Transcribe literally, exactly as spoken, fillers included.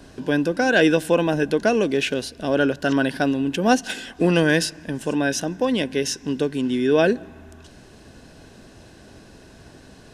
Pueden tocar, hay dos formas de tocarlo que ellos ahora lo están manejando mucho más. Uno es en forma de zampoña, que es un toque individual.